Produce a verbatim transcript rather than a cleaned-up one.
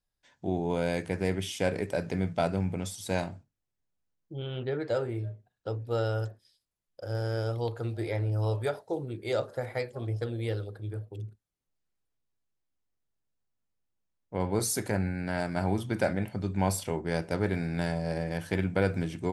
وكتائب الشرق اتقدمت بعدهم بنص ساعة. امم جامد قوي. طب آه آه، هو كان بي يعني هو بيحكم ايه اكتر حاجة كان بيهتم بيها لما كان بيحكم؟ وبص كان مهووس بتأمين حدود مصر، وبيعتبر إن خير البلد مش جوه